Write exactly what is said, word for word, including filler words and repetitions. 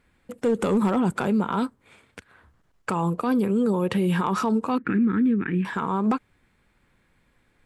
tư tưởng họ rất là cởi mở. Còn có những người thì họ không có cởi mở như vậy, họ bắt